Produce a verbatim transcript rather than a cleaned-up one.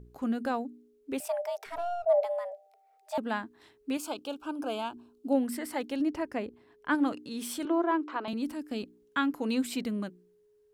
बाइकखौनो गाव बेसेन गैथारै मोनदोंमोन, जेब्ला बे साइकेल फानग्राया गंसे साइकेलनि थाखाय आंनाव इसेल' रां थानायनि थाखाय आंखौ नेवसिदोंमोन।